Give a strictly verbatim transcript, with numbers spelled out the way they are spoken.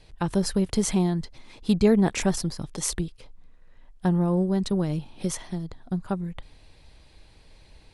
Athos waved his hand. He dared not trust himself to speak. And Raoul went away, his head uncovered.